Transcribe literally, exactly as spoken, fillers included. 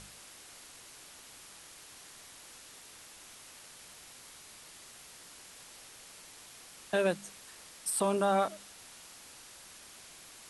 Evet. Sonra